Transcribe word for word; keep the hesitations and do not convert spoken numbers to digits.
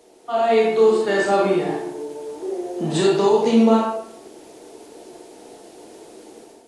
एक दोस्त ऐसा भी है जो दो तीन बार